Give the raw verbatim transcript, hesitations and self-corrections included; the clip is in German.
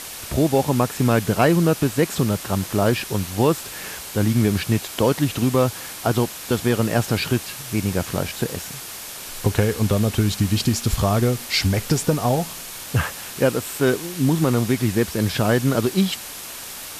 Pro Woche maximal dreihundert bis sechshundert Gramm Fleisch und Wurst. Da liegen wir im Schnitt deutlich drüber. Also das wäre ein erster Schritt, weniger Fleisch zu essen. Okay, und dann natürlich die wichtigste Frage, schmeckt es denn auch? Ja, das äh, muss man dann wirklich selbst entscheiden. Also ich